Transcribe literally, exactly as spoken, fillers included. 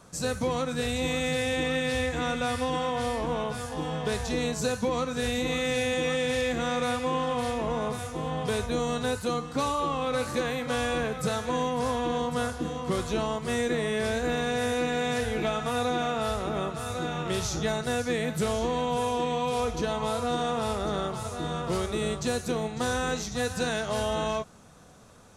سپردی علمو به چی سپردی حرمو بدون تو کار خیمه تمومه کجا میری ای قمرم میشکنه بی تو کمرم اونی که تو مشکت آب